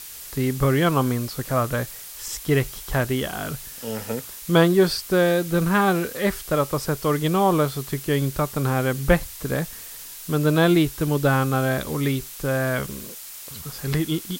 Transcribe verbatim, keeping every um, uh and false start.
i början av min så kallade skräckkarriär. Mm-hmm. Men just eh, den här, efter att ha sett originaler så tycker jag inte att den här är bättre. Men den är lite modernare och lite, eh, säga, li,